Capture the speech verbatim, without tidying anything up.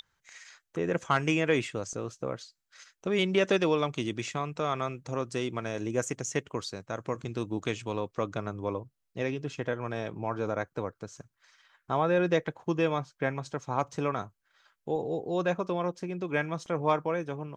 তো এদের ফান্ডিং এরও ইস্যু আছে, বুঝতে পারছো। তবে ইন্ডিয়াতে ওই যে বললাম কি, যে বিশ্বন্ত আনন্দ ধরো যেই মানে লিগাসিটা সেট করছে, তারপর কিন্তু গুকেশ বলো প্রজ্ঞানন্দ বলো, এরা কিন্তু সেটার মানে মর্যাদা রাখতে পারতেছে। আমাদের ওই যে একটা খুদে গ্র্যান্ড মাস্টার ফাহাদ ছিল না, ও ও ও দেখো তোমার হচ্ছে কিন্তু গ্র্যান্ড মাস্টার হওয়ার পরে যখন